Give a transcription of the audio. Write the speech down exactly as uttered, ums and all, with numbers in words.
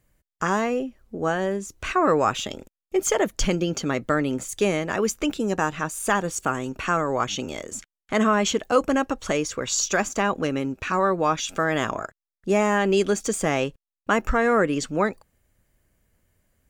I was power washing. Instead of tending to my burning skin, I was thinking about how satisfying power washing is, and how I should open up a place where stressed-out women power washed for an hour. Yeah, needless to say, my priorities weren't